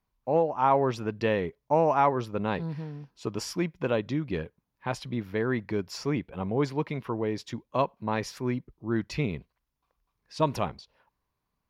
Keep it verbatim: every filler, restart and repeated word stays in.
all hours of the day, all hours of the night. Mm-hmm. So the sleep that I do get has to be very good sleep. And I'm always looking for ways to up my sleep routine. Sometimes